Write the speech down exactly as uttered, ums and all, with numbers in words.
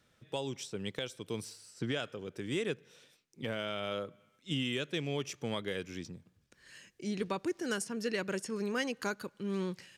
получится. Мне кажется, вот он свято в это верит, и это ему очень помогает в жизни. И любопытно, на самом деле, я обратила внимание, как м,